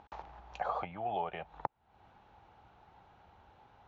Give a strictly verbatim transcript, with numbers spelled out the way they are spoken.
хью лори